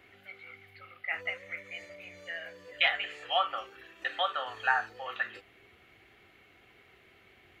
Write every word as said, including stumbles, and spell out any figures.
I just to look at everything in the yeah, the photo, the photo class photo.